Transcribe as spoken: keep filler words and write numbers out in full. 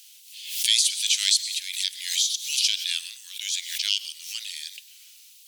Faced with the choice between having your school shut down or losing your job on the one hand,